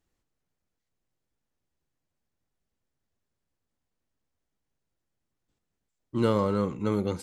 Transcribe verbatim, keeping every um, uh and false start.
No, no, no me